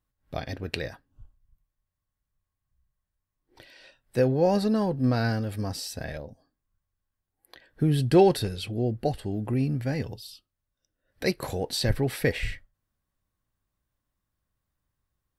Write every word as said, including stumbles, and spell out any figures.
by Edward Lear. There was an old man of Marseille, whose daughters wore bottle green veils. They caught several fish.